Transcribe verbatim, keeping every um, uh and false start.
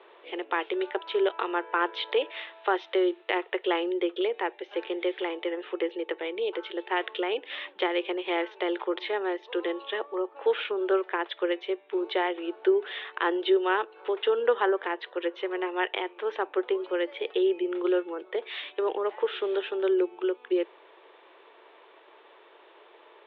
এখানে party makeup ছিল আমার পাঁচটে। ফার্স্টে একটা ক্লায়েন্ট দেখলে, তারপর সেকেন্ডের ক্লায়েন্টের আমি ফুটেজ নিতে পারিনি, এটা ছিল থার্ড ক্লায়েন্ট যার এখানে হেয়ার স্টাইল করছে আমার স্টুডেন্টরা। ওরা খুব সুন্দর কাজ করেছে, পূজা, ঋতু, আঞ্জুমা প্রচণ্ড ভালো কাজ করেছে, মানে আমার এত সাপোর্টিং করেছে এই দিনগুলোর মধ্যে, এবং ওরা খুব সুন্দর সুন্দর লুকগুলো ক্রিয়েট